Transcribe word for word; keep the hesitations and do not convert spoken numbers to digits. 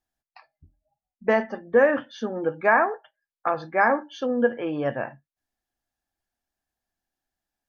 Better deugd sûnder goud as goud sûnder eare.